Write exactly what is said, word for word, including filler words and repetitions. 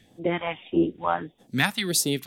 that actually was. Matthew received